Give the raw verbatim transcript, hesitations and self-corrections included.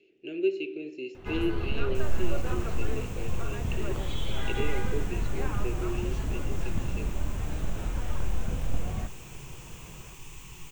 Number sequence is three three one six two seven five nine K. The date of birth is first February nineteen thirty-seven.